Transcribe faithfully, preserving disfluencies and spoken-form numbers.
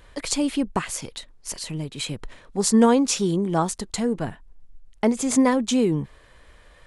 Octavia Bassett, says her ladyship, was nineteen last October, and it is now June.